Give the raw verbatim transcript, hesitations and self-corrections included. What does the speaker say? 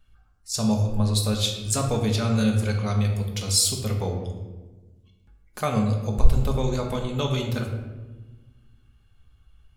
Samochód ma zostać zapowiedziany w reklamie podczas Super Bowlu. Canon opatentował w Japonii nowy interfejs.